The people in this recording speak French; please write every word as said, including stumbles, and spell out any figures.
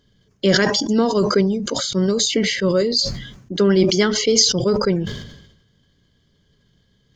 est rapidement reconnu pour son eau sulfureuse, dont les bienfaits sont reconnus.